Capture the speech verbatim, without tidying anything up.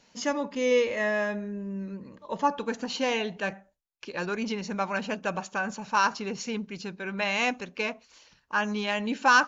Diciamo che ehm, ho fatto questa scelta che all'origine sembrava una scelta abbastanza facile e semplice per me, perché anni e anni fa,